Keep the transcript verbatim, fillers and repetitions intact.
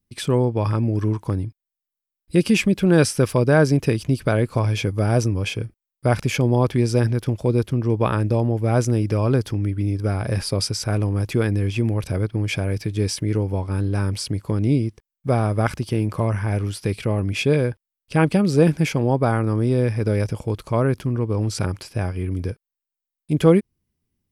ایکس رو با هم مرور کنیم. یکیش میتونه استفاده از این تکنیک برای کاهش وزن باشه. وقتی شما توی ذهنتون خودتون رو با اندام و وزن ایدئالتون میبینید و احساس سلامتی و انرژی مرتبط به اون شرایط جسمی رو واقعا لمس میکنید و وقتی که این کار هر روز تکرار میشه، کم کم ذهن شما برنامه هدایت خودکارتون رو به اون سمت تغییر میده. اینطوری